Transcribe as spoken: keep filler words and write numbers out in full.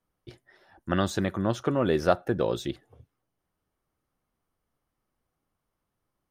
Ma non se ne conoscono le esatte dosi.